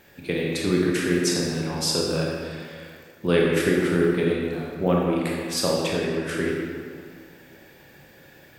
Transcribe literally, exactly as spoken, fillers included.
getting two-week retreats, and then also the lay retreat crew getting a one-week solitary retreat.